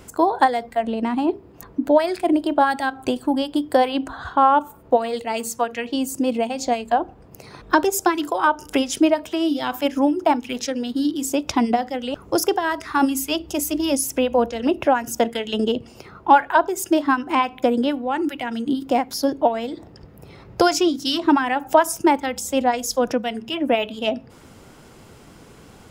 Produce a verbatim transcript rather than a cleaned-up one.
इसको अलग कर लेना है। बॉईल करने के बाद आप देखोगे कि करीब हाफ बॉइल्ड राइस वाटर ही इसमें रह जाएगा। अब इस पानी को आप फ्रिज में रख लें या फिर रूम टेम्परेचर में ही इसे ठंडा कर लें। उसके बाद हम इसे किसी भी स्प्रे बोतल में ट्रांसफ़र कर लेंगे और अब इसमें हम ऐड करेंगे one vitamin E capsule oil. तो जी ये हमारा फर्स्ट मेथड से राइस वाटर बनके रेडी है।